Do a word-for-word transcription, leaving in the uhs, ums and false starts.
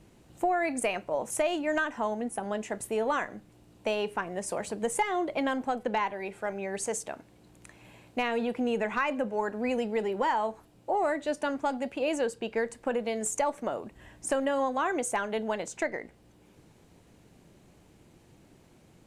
For example, say you're not home and someone trips the alarm. They find the source of the sound and unplug the battery from your system. Now you can either hide the board really, really well, or just unplug the piezo speaker to put it in stealth mode, so no alarm is sounded when it's triggered.